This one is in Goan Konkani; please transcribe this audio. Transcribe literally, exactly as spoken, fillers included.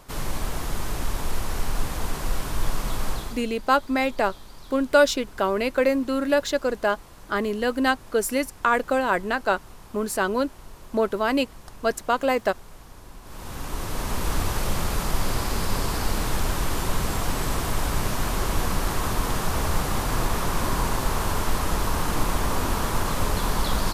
दिलीपाक मेळटा पूण तो शिटकावणे कडेन दुर्लक्ष करता आनी लग्नाक कसलीच आडखळ हाडनाका म्हूण सांगून मोटवानीक वचपाक लायता.